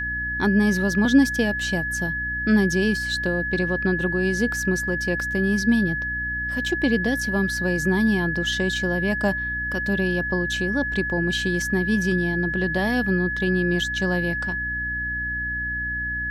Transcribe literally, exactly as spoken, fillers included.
Одна из возможностей — общаться. Надеюсь, что перевод на другой язык смысла текста не изменит. Хочу передать вам свои знания о душе человека, которые я получила при помощи ясновидения, наблюдая внутренний мир человека.